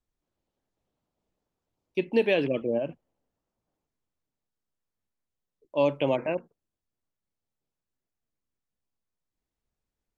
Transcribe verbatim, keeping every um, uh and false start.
कितने प्याज काटो यार? और टमाटर?